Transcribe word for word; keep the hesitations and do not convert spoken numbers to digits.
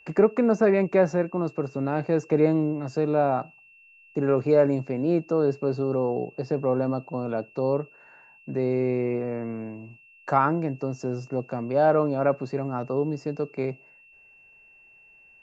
que creo que no sabían qué hacer con los personajes, querían hacer la trilogía del infinito, después hubo ese problema con el actor de um, Kang, entonces lo cambiaron y ahora pusieron a Doom y siento que